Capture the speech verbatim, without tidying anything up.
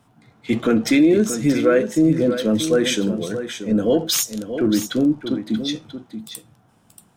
He continued his writing and translation work in hopes to return to teaching.